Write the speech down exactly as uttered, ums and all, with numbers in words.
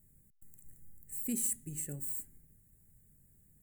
Fischbischof.